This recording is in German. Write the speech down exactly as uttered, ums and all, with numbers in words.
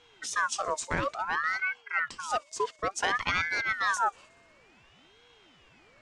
Socials worldwide, siebzig Prozent einer Lebewesen.